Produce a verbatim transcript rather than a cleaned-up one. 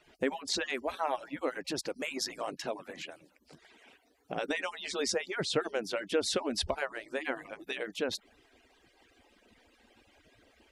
They won't say, wow, you are just amazing on television. Uh, they don't usually say, your sermons are just so inspiring. They are, they are just